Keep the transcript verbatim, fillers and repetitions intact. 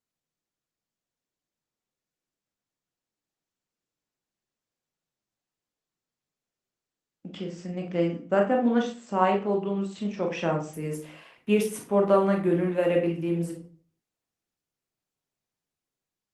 Kesinlikle. Zaten buna sahip olduğumuz için çok şanslıyız. Bir spor dalına gönül verebildiğimiz